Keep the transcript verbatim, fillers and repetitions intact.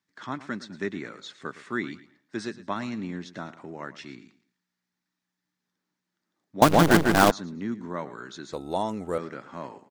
Conference videos for free. Visit bioneers dot org. one hundred thousand new growers is a long row to hoe.